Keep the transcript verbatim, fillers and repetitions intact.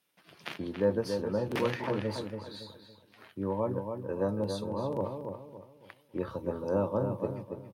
Yella d aselmad i wacḥal d aseggas, yuɣal d amaswaḍ, yexdem daɣen deg